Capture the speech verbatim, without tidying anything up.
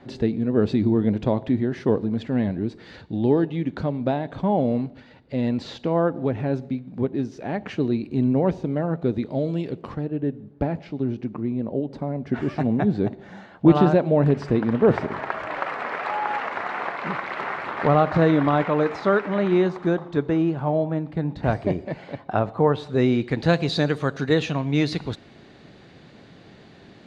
State University, who we're going to talk to here shortly, Mister Andrews, lured you to come back home and start what has be what is actually in North America the only accredited bachelor's degree in old-time traditional music, which well, is I, at Morehead State University. Well, I'll tell you, Michael, it certainly is good to be home in Kentucky. Of course, the Kentucky Center for Traditional Music was